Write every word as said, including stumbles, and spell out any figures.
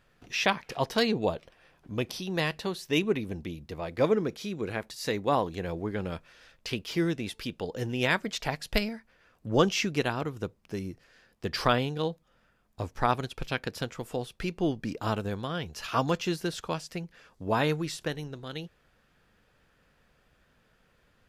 shocked. I'll tell you what, McKee Matos, they would even be divided. Governor McKee would have to say, well, you know, we're going to take care of these people. And the average taxpayer, once you get out of the, the, the triangle of Providence, Pawtucket, Central Falls, people will be out of their minds. How much is this costing? Why are we spending the money?